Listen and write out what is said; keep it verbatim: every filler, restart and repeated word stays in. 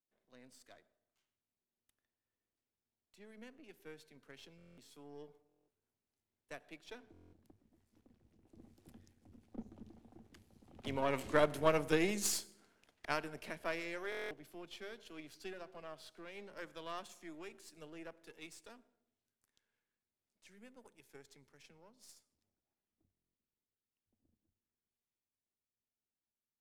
landscape. Do you remember your first impression when you saw that picture? You might have grabbed one of these out in the cafe area or before church, or you've seen it up on our screen over the last few weeks in the lead up to Easter. Do you remember what your first impression was?